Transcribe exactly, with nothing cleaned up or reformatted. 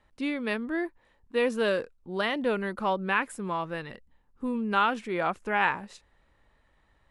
Do you remember? There's a landowner called Maximov in it, whom Nozdryov thrashed.